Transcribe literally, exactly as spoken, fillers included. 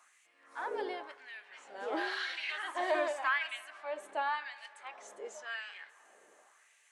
I'm a little bit nervous now. Yeah. Because it's the first time. It's the first time and the text is... Uh, yeah.